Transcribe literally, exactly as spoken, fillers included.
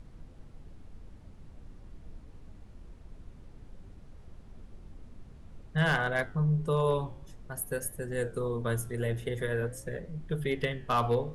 হ্যাঁ, আর এখন তো আস্তে আস্তে যেহেতু ভার্সিটি লাইফ শেষ হয়ে যাচ্ছে, একটু ফ্রি টাইম পাবো।